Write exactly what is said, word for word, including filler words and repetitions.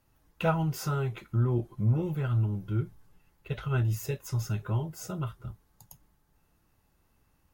quarante-cinq lOT Mont Vernon deux, quatre-vingt-dix-sept, cent cinquante Saint-Martin